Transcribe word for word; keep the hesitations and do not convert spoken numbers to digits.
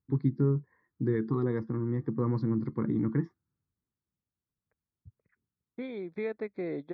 un poquito de toda la gastronomía que podamos encontrar por ahí, ¿no crees? Sí, fíjate que yo